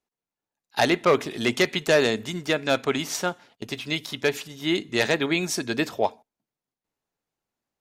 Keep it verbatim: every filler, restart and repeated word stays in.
À l'époque, les Capitals d'Indianapolis étaient une équipe affiliée des Red Wings de Détroit.